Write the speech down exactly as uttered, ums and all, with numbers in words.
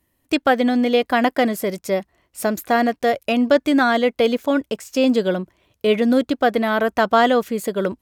പതിനൊന്നിലെ കണക്കനുസരിച്ച് സംസ്ഥാനത്ത് എൺപത്തിനാല് ടെലിഫോൺ എക്സ്ചേഞ്ചുകളും എഴുന്നൂറ്റിപതിനാറ് തപാൽ ഓഫീസുകളും